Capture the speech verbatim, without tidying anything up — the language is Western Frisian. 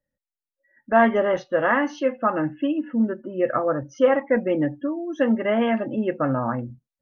By de restauraasje fan in fiifhûndert jier âlde tsjerke binne tûzen greven iepenlein.